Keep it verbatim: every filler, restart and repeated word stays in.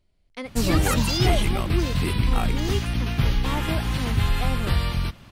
And it was taking on the midnight.